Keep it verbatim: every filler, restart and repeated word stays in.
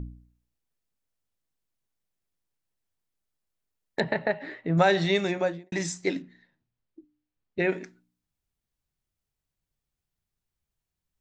Imagino, imagino. Eles, ele, eu,